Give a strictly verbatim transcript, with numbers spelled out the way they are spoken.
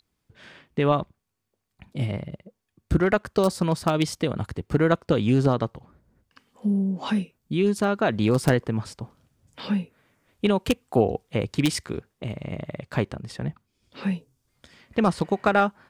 では、えー、プロダクトはそのサービスではなくて、プロダクトはユーザーだと。おー、はい。ユーザーが利用されてますと。はい。いうのを結構、えー、厳しく、えー、書いたんですよね。はい。で、まあそこから、